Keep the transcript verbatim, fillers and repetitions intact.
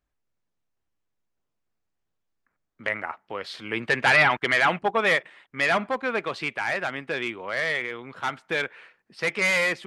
Venga, pues lo intentaré, aunque me da un poco de, me da un poco de cosita, ¿eh? También te digo, ¿eh? Un hámster, sé que es